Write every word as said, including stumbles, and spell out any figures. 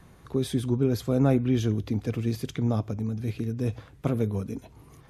koje su izgubile svoje najbliže u tim terorističkim napadima dve hiljade prve godine.